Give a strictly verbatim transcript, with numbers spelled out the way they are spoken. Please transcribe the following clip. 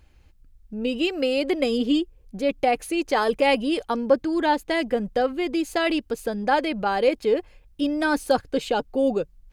मिगी मेद नेईं ही जे टैक्सी चालकै गी अम्बत्तूर आस्तै गंतव्य दी साढ़ी पसंदा दे बारे च इन्ना सख्त शक्क होग।